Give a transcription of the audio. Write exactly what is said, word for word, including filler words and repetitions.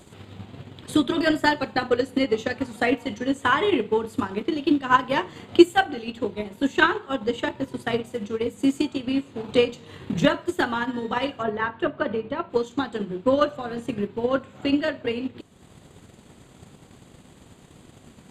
सूत्रों के अनुसार पटना पुलिस ने दिशा के सुसाइड से जुड़े सारे रिपोर्ट्स मांगे थे, लेकिन कहा गया कि सब डिलीट हो गए हैं। सुशांत और दिशा के सुसाइड से जुड़े सीसीटीवी फुटेज, जब्त सामान, मोबाइल और लैपटॉप का data, postmortem report, forensic report, fingerprint